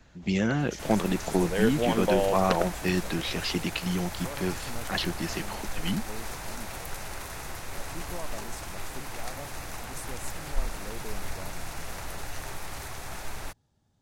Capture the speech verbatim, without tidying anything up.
bien, prendre les produits, tu vas devoir en fait chercher des clients qui peuvent acheter ces produits.